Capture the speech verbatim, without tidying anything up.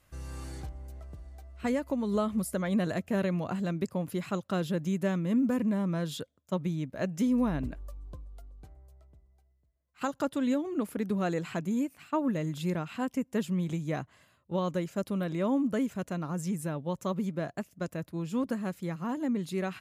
حياكم الله مستمعينا الأكارم، وأهلا بكم في حلقة جديدة من برنامج طبيب الديوان. حلقة اليوم نفردها للحديث حول الجراحات التجميلية، وضيفتنا اليوم ضيفة عزيزة وطبيبة أثبتت وجودها في عالم الجراحة